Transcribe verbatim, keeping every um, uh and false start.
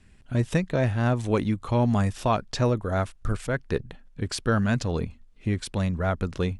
I think I have what you call my thought telegraph perfected, experimentally, he explained rapidly.